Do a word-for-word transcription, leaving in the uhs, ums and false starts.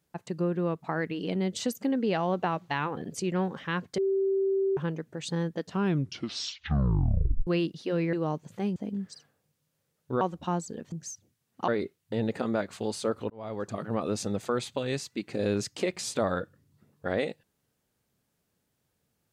have to go to a party, and it's just going to be all about balance. You don't have to one hundred percent of the time to wait, heal your, do all the thing, things, right. all the positive things. All right. And to come back full circle to why we're talking about this in the first place, because Kickstart, right?